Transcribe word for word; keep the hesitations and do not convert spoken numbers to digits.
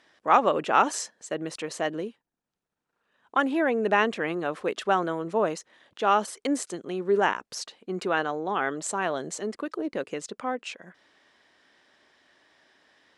"Bravo, Joss," said Mistress Sedley. On hearing the bantering of which well-known voice, Joss instantly relapsed into an alarmed silence and quickly took his departure.